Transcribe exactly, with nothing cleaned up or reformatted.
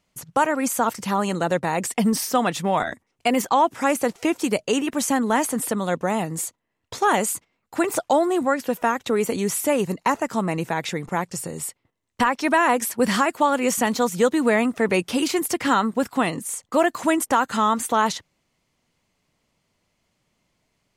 buttery soft Italian leather bags, and so much more. And is all priced at fifty to eighty percent less than similar brands. Plus, Quince only works with factories that use safe and ethical manufacturing practices. Pack your bags with high-quality essentials you'll be wearing for vacations to come with Quince. Go to quince dot com slash